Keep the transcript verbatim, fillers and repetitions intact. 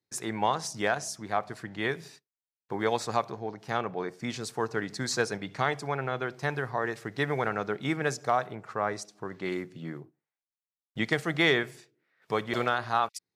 It's a must. Yes, we have to forgive, but we also have to hold accountable. Ephesians four thirty-two says, and be kind to one another, tender-hearted, forgiving one another, even as God in Christ forgave you. You can forgive, but you do not have